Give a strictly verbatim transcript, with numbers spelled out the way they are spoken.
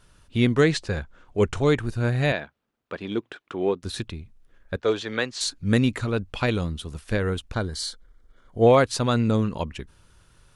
He embraced her, or toyed with her hair, but he looked toward the city, at those immense, many-colored pylons of the Pharaoh's palace, or at some unknown object.